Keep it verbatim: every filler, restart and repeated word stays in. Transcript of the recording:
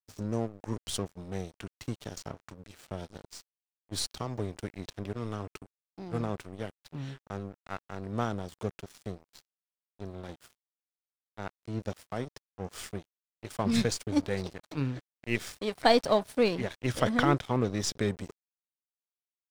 no groups of men to teach us how to be fathers. You stumble into it and you don't know how to, mm. you don't know how to react. Mm. And uh, and man has got two things in life: uh, either fight or free. If I'm faced with danger, mm. if you fight or free, yeah. If mm-hmm. I can't handle this baby,